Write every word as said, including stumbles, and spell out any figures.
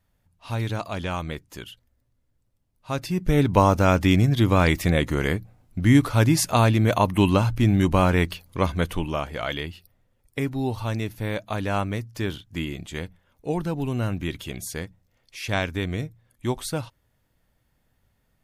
hayra alamettir. Hatip el-Bağdadi'nin rivayetine göre, büyük hadis alimi Abdullah bin Mübarek rahmetullahi aleyh, Ebu Hanife alamettir deyince, orada bulunan bir kimse, şerde mi yoksa